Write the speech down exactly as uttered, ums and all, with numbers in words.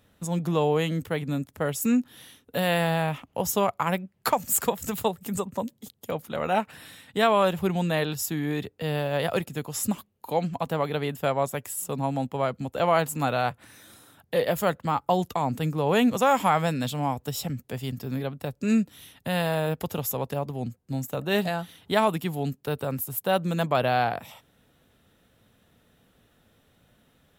sånn glowing pregnant person. Eh, og så er det ganske ofte folkens at man ikke opplever det. Jeg var hormonell sur. Eh, jeg orket ikke å snakke om at jeg var gravid før jeg var seks og en halv måned på vei. På en måte. Jeg var helt sånn der, jeg følte meg alt annet enn glowing. Og så har jeg venner som har hatt det kjempefint under graviditeten, eh, på tross av at jeg hadde vondt noen steder. Ja. Jeg hadde ikke vondt et eneste sted, men jeg bare...